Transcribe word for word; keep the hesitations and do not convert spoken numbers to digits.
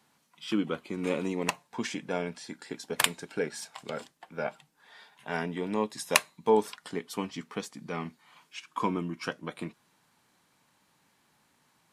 it should be back in there, and then you want to push it down until it clicks back into place like that. And you'll notice that both clips, once you've pressed it down, should come and retract back in.